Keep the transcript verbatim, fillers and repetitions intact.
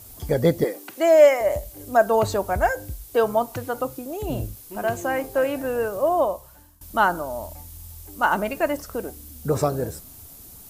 が出て、で、まあ、どうしようかなって思ってた時に、うん、パラサイトイブを、まああのまあ、アメリカで作る、ロサンゼルス